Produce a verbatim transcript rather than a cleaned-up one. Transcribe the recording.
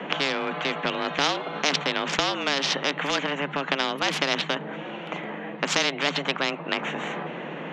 que eu tive pelo Natal, esta e não só, mas a que vou trazer para o canal vai ser esta, a série Ratchet and Clank Nexus.